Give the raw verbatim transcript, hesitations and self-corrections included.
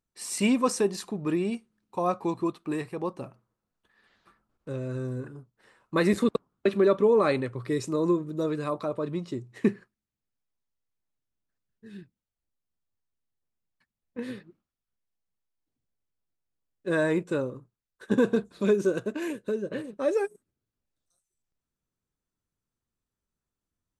Se você descobrir qual é a cor que o outro player quer botar. Ah, mas isso funciona melhor pro online, né? Porque senão no- na vida real o cara pode mentir. É, então. Pois é. Pois é. Mas é.